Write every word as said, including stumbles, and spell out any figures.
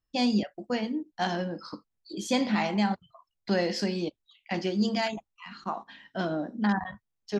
天也不会呃和仙台那样。对，所以感觉应该也还好。呃，那就